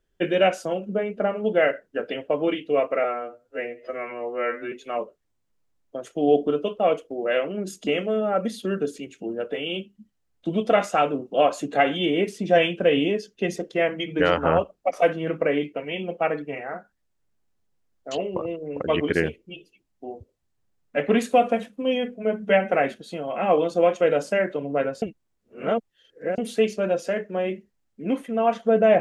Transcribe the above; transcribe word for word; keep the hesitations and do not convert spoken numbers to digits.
Federação que vai entrar no lugar. Já tem um favorito lá pra entrar no lugar do Reginaldo. Então, tipo, loucura total. Tipo, é um esquema absurdo, assim. Tipo, já tem tudo traçado. Ó, se cair esse, já entra esse, porque esse aqui é amigo do Reginaldo. Uhum. Passar dinheiro pra ele também, ele não para de ganhar. É um, um bagulho sem fim, tipo. É por isso que eu até fico meio com o meu pé atrás. Tipo assim, ó, ah, o Lancelot vai dar certo ou não vai dar certo? Não, eu não sei se vai dar certo, mas no final acho que vai dar errado.